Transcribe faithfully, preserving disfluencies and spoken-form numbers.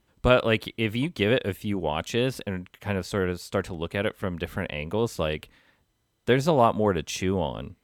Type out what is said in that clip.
But like if you give it a few watches and kind of sort of start to look at it from different angles, like there's a lot more to chew on.